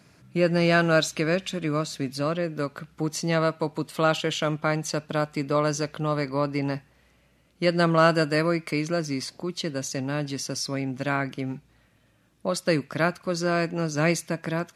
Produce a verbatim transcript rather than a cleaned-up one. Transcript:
Jedne januarske večeri u osvit zore, dok pucnjava poput flaše šampanjca prati dolazak nove godine, jedna mlada devojka izlazi iz kuće da se nađe sa svojim dragim. Ostaju kratko zajedno, zaista kratko,